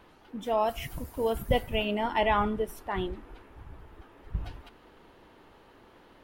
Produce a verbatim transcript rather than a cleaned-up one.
George Cook was the trainer around this time.